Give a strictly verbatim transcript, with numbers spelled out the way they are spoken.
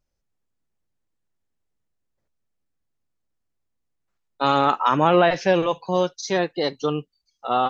আহ আমার লাইফের লক্ষ্য হচ্ছে আর কি একজন